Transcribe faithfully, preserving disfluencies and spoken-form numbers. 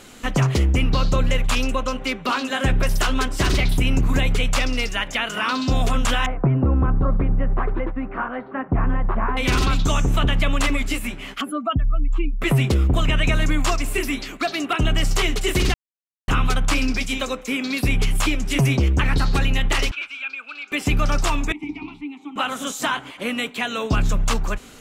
তিন বোতলের কিংবদন্তি বাংলা র্যাপে সালমান শাহ এক সিন ঘুরাইছে যেমনে রাজা রামমোহন রায় বিন্দু মাত্র বিদ্বেষ থাকলে তুই খারাইস না জানা যায় আমার গডফাদার যেমন এমি জিজি হাসল বাজা call me king busy Kolkata গেলে বি রবি সিজি র্যাপিং বাংলাদেশ স্টিল জিজি আমার তিন বিজি তো থিম মিউজিক স্কিম জিজি আগাটা পালি না ডাইরেক্ট আমি হুনি বেশি কথা কম বেশি আমার সিংহাসন বারোশো সাত এনে খেলোয়াড় সব দুঃখ